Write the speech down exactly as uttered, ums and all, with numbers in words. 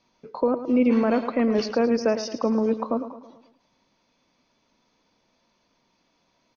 Itegeko nirimara kwemezwa bizashyirwa mu bikorwa.